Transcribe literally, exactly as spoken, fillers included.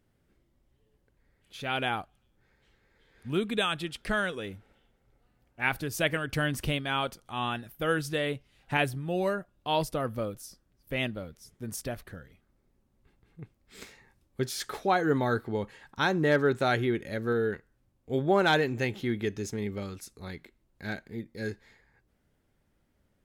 Shout out. Luka Doncic currently, after second returns came out on Thursday, has more All-Star votes, fan votes, than Steph Curry. Which is quite remarkable. I never thought he would ever... Well, one, I didn't think he would get this many votes. Like, uh, uh,